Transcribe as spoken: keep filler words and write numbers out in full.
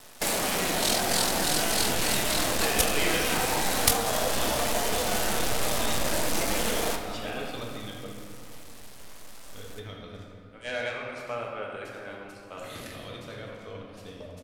Era agarrar una espada, espérate, deja agarrar una espada. No, ahorita agarro todo, sí.